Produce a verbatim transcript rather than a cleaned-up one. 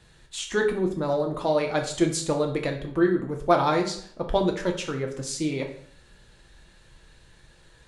Stricken with melancholy, I stood still and began to brood, with wet eyes, upon the treachery of the sea.